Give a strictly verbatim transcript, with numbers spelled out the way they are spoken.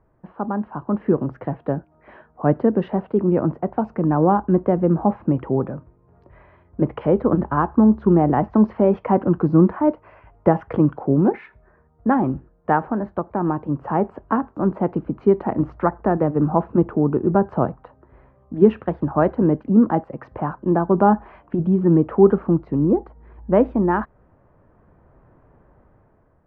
Verband Fach- und Führungskräfte. Heute beschäftigen wir uns etwas genauer mit der Wim Hof Methode. Mit Kälte und Atmung zu mehr Leistungsfähigkeit und Gesundheit? Das klingt komisch? Nein, davon ist Doktor Martin Zeitz, Arzt und zertifizierter Instructor der Wim Hof Methode, überzeugt. Wir sprechen heute mit ihm als Experten darüber, wie diese Methode funktioniert, welche Nachteile